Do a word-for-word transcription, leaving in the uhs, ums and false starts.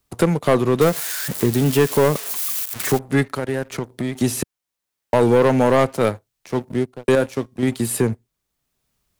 Baktım kadroda Edin Dzeko çok büyük kariyer, çok büyük isim. Alvaro Morata çok büyük kariyer, çok büyük isim.